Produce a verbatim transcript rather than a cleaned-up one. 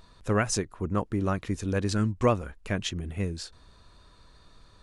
Thoracic would not be likely to let his own brother catch him in his.